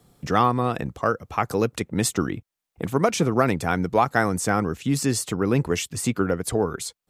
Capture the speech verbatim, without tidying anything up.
drama and part apocalyptic mystery. And for much of the running time, the Block Island Sound refuses to relinquish the secret of its horrors.